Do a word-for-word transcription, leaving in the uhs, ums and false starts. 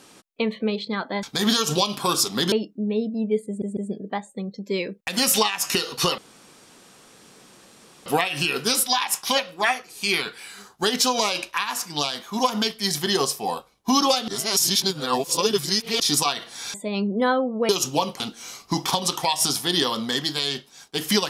information out there. Maybe there's one person. Maybe maybe this, is, this isn't the best thing to do. And this last clip, right here, this last clip right here, Rachel like asking like, who do I make these videos for? Who do I make? She's like saying, no way. There's one person who comes across this video and maybe they they feel like